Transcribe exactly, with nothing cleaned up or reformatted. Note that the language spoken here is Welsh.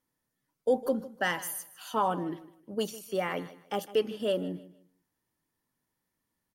O gwmpas, hon, weithiau, erbyn hyn.